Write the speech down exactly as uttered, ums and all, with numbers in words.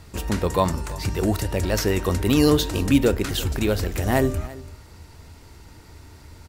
punto com. Si te gusta esta clase de contenidos, invito a que te suscribas al canal